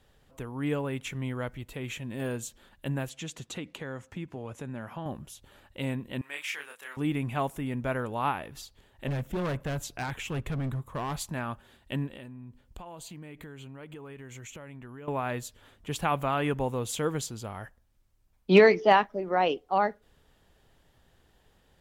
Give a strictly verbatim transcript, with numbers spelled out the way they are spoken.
the real H M E reputation is, and that's just to take care of people within their homes and, and make sure that they're leading healthy and better lives. And I feel like that's actually coming across now, and, and policymakers and regulators are starting to realize just how valuable those services are. You're exactly right. Our